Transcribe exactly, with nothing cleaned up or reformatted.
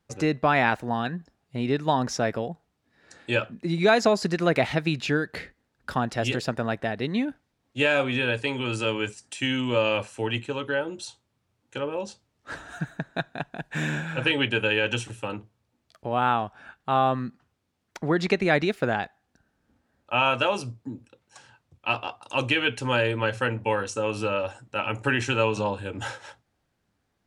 did biathlon and he did long cycle. Yeah. You guys also did like a heavy jerk contest yeah. or something like that, didn't you? Yeah, we did. I think it was uh, with two uh, forty kilograms kettlebells. I think we did that, yeah, just for fun. Wow. Um, where'd you get the idea for that? Uh, that was, I, I'll give it to my, my friend Boris. That was, uh, that, I'm pretty sure that was all him.